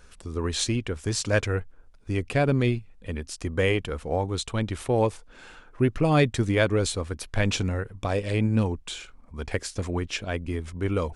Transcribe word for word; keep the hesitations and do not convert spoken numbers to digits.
to the receipt of this letter, the Academy, in its debate of August twenty-fourth, replied to the address of its pensioner by a note, the text of which I give below.